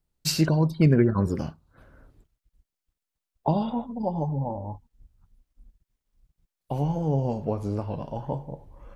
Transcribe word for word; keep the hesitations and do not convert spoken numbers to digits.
西高地那个样子的。哦哦，我知道了。哦，